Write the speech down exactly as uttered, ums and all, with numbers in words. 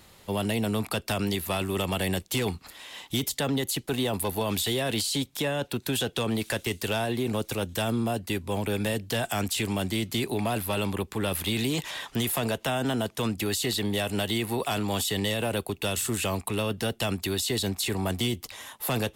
ho anay nanomboka tamin'ny valo ora maraina teo. Hiditra amin'ny Tsipria amin'ny vaovao amin'izay ary isika totoza atao amin'ny katedraly Notre-Dame de Bon Remède Antsiromandidy omaly valo amby roapolo avrily ny fangatahana natao amin'ny diocèse Miarinarivo any Monseigneur Rakotoariso Jean-Claude tamin'ny diocèse ny Tsiromandidy.